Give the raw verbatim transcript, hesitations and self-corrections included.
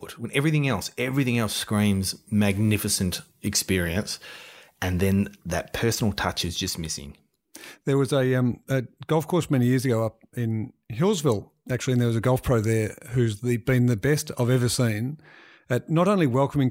when everything else, everything else screams magnificent experience, and then that personal touch is just missing. There was a, um, a golf course many years ago up in Hillsville, actually, and there was a golf pro there who's the, been the best I've ever seen at not only welcoming